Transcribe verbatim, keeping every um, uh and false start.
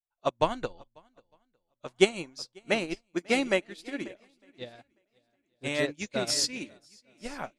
a bundle of games made with Game Maker Studio. Yeah. And you can see, yeah,